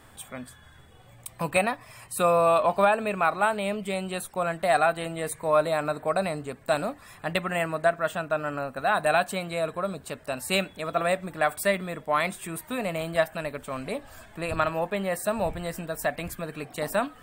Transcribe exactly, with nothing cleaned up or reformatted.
Friends. ఓకేనా. So ఒకవేళ మీరు మరలా నేమ్ చేంజ్ చేసుకోవాలంటే ఎలా చేంజ్ చేసుకోవాలి అన్నది కూడా నేను చెప్తాను. అంటే ఇప్పుడు నేను ముద్దాడి ప్రశాంత్ అన్నాను కదా, అది ఎలా చేంజ్ చేయాలి కూడా మీకు చెప్తాను. సేమ్ ఇవతల వైపు మీకు లెఫ్ట్ సైడ్ మీరు పాయింట్స్ చూస్తూ నేను ఏం చేస్తున్నాను ఇక్కడ చూడండి. మనం ఓపెన్ చేస్తాం. ఓపెన్ చేసిన తర్వాత సెట్టింగ్స్ మీద క్లిక్ చేసాం.